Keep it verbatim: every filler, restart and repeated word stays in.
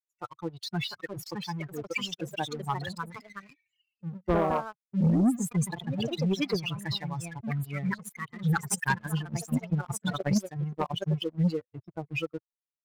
te okoliczności tego spotkania były troszeczkę zwariowane, bo nic z tym startem nie wiedział, że Kasia Łaska będzie na Oscarach, że wystąpi na Oscarowej scenie, bo o tym, że będzie ekipa Bożego